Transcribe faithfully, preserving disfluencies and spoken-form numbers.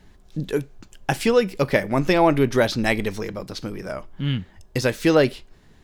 I feel like, okay, one thing I wanted to address negatively about this movie, though, mm. is I feel like